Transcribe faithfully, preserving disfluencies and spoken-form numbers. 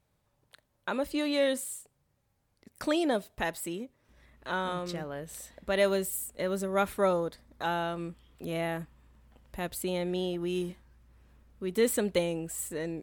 I'm a few years clean of Pepsi. Um, I'm jealous. But it was it was a rough road. Um, yeah, Pepsi and me, we we did some things, and